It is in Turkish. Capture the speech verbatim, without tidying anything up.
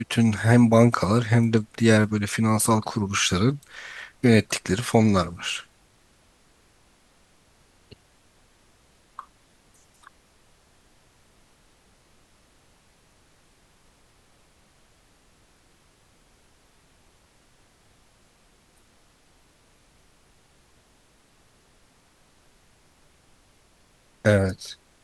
bütün hem bankalar hem de diğer böyle finansal kuruluşların yönettikleri fonlar var. Evet.